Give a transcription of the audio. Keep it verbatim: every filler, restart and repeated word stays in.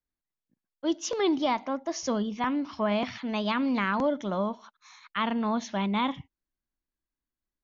Wyt ti'n mynd i adael dy swydd am chwech neu am naw o'r gloch ar nos Wener?